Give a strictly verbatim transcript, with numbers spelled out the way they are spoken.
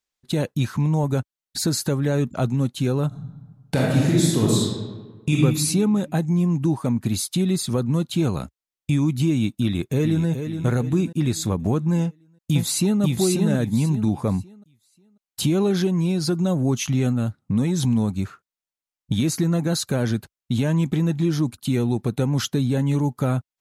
хотя их много, составляют одно тело, так и Христос. Ибо все мы одним духом крестились в одно тело, иудеи или эллины, рабы или свободные, и все напоены одним духом. Тело же не из одного члена, но из многих. Если нога скажет: «Я не принадлежу к телу, потому что я не рука,